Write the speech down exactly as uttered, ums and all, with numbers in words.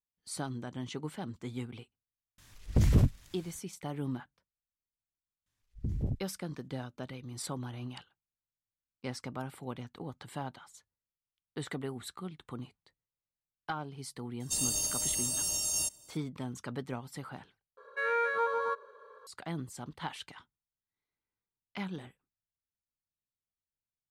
Söndag den tjugofemte juli. I det sista rummet. Jag ska inte döda dig, min sommarängel. Jag ska bara få dig att återfödas. Du ska bli oskuld på nytt. All historiens smuts ska försvinna. Tiden ska bedra sig själv. Ska ensamt härska. Eller